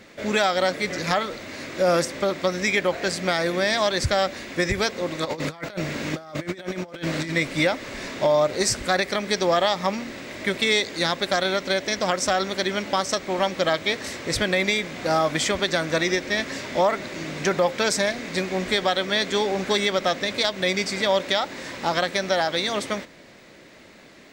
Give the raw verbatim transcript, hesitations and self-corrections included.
पूरे आगरा की हर पद्धति के डॉक्टर्स में आए हुए हैं और इसका विधिवत उद्घाटन बेबी रानी मौर्य जी ने किया। और इस कार्यक्रम के द्वारा हम क्योंकि यहाँ पे कार्यरत रहते हैं तो हर साल में करीबन पाँच सात प्रोग्राम करा के इसमें नई नई विषयों पे जानकारी देते हैं और जो डॉक्टर्स हैं जिन उनके बारे में जो उनको ये बताते हैं कि अब नई नई चीज़ें और क्या आगरा के अंदर आ गई हैं और उसमें